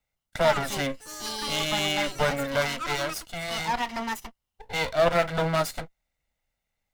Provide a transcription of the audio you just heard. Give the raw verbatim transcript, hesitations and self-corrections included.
Claro, sí. Y bueno, la idea es que eh, ahorrar lo más que